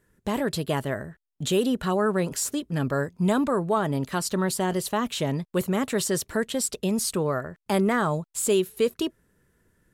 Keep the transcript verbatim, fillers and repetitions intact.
better together. J D Power ranks Sleep Number number one in customer satisfaction with mattresses purchased in-store. And now, save fifty percent